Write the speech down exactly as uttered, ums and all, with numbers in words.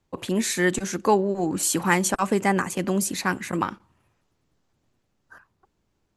我平时就是购物喜欢消费在哪些东西上，是吗？